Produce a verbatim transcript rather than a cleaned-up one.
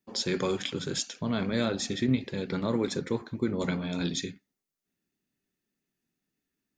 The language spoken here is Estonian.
Otse ebaühtlusest - vanemaealisi sünnitajaid on arvuliselt rohkem kui nooremaealisi.